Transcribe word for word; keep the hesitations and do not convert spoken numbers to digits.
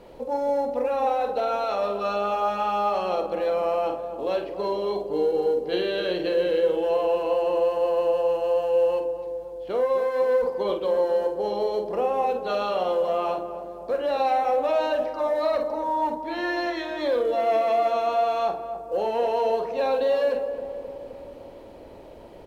Продала, прялочку купила, всю худобу продала, прялочку купила. Ох, я лет